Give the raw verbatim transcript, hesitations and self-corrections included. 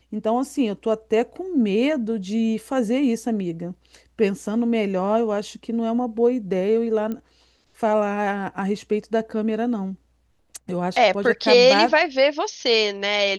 Então, assim, eu tô até com medo de fazer isso, amiga. Pensando melhor, eu acho que não é uma boa ideia eu ir lá falar a, a respeito da câmera, não. Eu acho que É, pode porque ele acabar. vai ver você, né?